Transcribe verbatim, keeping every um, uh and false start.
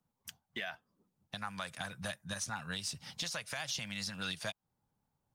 Yeah. And I'm like, I, that that's not racist. Just like fat shaming isn't really fat.